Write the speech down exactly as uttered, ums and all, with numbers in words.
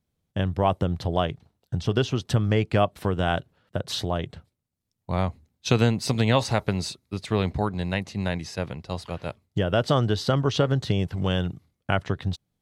and brought them to light. And so this was to make up for that that slight. Wow. So then something else happens that's really important in nineteen ninety-seven. Tell us about that. Yeah, that's on December seventeenth when, after